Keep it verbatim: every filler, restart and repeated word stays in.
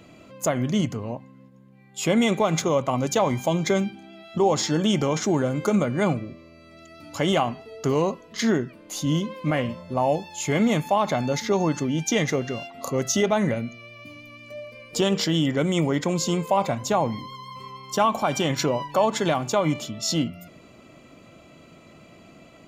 在于立德，全面贯彻党的教育方针，落实立德树人根本任务，培养德智体美劳全面发展的社会主义建设者和接班人，坚持以人民为中心发展教育，加快建设高质量教育体系，